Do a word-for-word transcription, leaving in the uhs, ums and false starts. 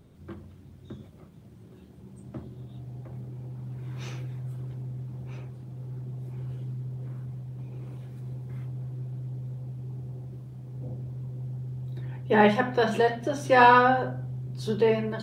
Ja, ich habe das letztes Jahr zu den